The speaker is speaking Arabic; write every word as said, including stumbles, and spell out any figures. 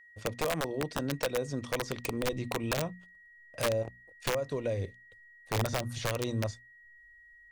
فبتبقى مضغوط ان انت لازم تخلص الكميه دي كلها آه، في وقت قليل، في مثلا في شهرين مثلا.